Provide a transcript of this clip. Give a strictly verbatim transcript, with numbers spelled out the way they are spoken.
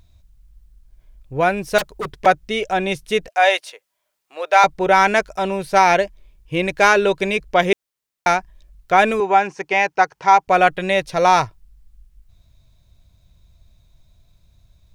वंशक उत्पत्ति अनिश्चित अछि, मुदा पुराणक अनुसार हिनका लोकनिक पहिल राजा कण्व वंशकेँ तख्ता पलटने छलाह।